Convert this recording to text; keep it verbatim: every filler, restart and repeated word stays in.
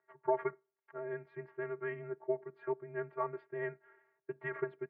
for profit, and since then have been the corporates helping them to understand the difference between